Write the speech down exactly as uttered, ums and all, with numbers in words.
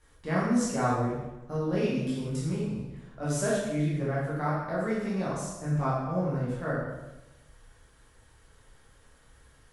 Down this gallery, a lady came to meet me, of such beauty that I forgot everything else and thought only of her.